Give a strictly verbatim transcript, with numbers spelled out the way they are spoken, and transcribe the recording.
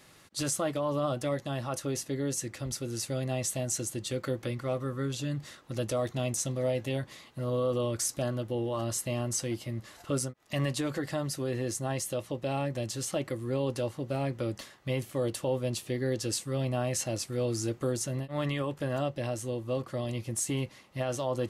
Just like all the Dark Knight Hot Toys figures, it comes with this really nice stance as the Joker bank robber version with the Dark Knight symbol right there and a little expandable uh, stand so you can pose him. And the Joker comes with his nice duffel bag that's just like a real duffel bag but made for a twelve inch figure. Just really nice, has real zippers in it. And when you open it up, it has a little Velcro and you can see it has all the